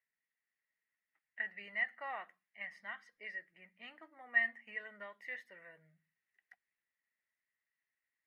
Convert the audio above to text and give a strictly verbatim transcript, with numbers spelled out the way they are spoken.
It wie net kâld en 's nachts is it gjin inkeld moment hielendal tsjuster wurden.